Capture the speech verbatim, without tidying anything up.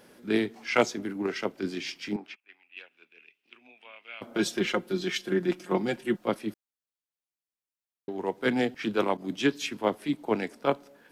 de șase virgulă șaptezeci și cinci de miliarde de lei. Drumul va avea peste șaptezeci și trei de kilometri, va fi europene și de la buget și va fi conectat